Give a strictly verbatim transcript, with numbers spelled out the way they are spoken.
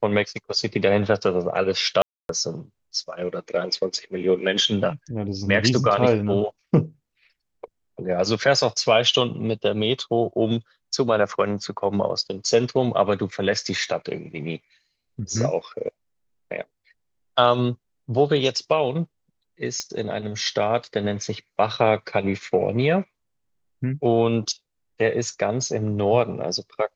von Mexico City dahin fährst, das ist alles Stadt. Das sind zwei oder dreiundzwanzig Millionen Menschen. Da Ja, das ist ein merkst du gar nicht, Riesenteil, ne? wo. Ja, also du fährst auch zwei Stunden mit der Metro, um zu meiner Freundin zu kommen aus dem Zentrum, aber du verlässt die Stadt irgendwie nie. Das ist Mhm. auch, äh, naja. Ähm, wo wir jetzt bauen, ist in einem Staat, der nennt sich Baja California Hm? und der ist ganz im Norden, also praktisch